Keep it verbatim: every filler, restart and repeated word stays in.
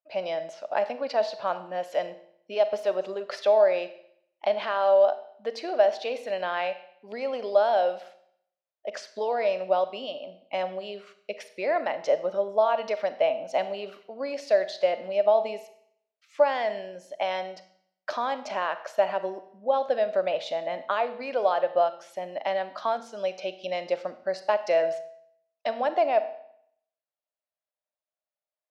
opinions. I think we touched upon this in the episode with Luke Story, and how the two of us, Jason and I, really love exploring well-being, and we've experimented with a lot of different things, and we've researched it, and we have all these friends and contacts that have a wealth of information, and I read a lot of books, and, and I'm constantly taking in different perspectives. And one thing I